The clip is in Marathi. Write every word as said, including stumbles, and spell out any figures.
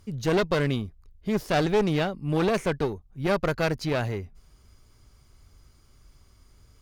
जलपर्णी ही सॅल्वेनिया मोलॅसटो या प्रकारची आहे.